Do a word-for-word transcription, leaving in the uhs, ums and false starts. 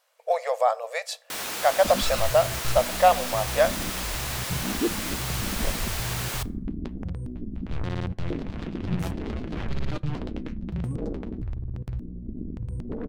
Ο Γιοβάνοβιτς, κακά τα ψέματα, στα δικά μου μάτια,